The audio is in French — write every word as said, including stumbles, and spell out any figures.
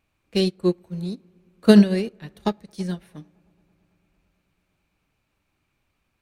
Keiko Kuni, Konoe a trois petits-enfants.